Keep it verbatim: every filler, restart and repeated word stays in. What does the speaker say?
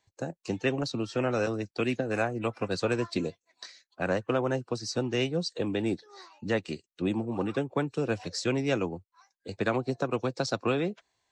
que entrega una solución a la deuda histórica de las y los profesores de Chile. Agradezco la buena disposición de ellos en venir, ya que tuvimos un bonito encuentro de reflexión y diálogo. Esperamos que esta propuesta se apruebe